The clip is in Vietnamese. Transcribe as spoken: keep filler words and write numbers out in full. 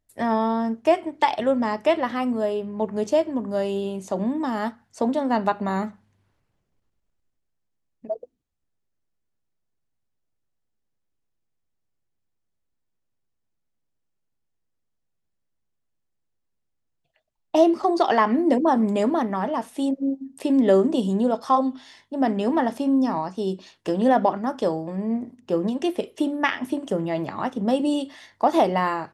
Ờ, kết tệ luôn mà, kết là hai người, một người chết một người sống mà, sống trong dàn vật mà. Em không rõ lắm, nếu mà nếu mà nói là phim phim lớn thì hình như là không, nhưng mà nếu mà là phim nhỏ thì kiểu như là bọn nó kiểu kiểu những cái phim phim mạng, phim kiểu nhỏ nhỏ ấy thì maybe có thể là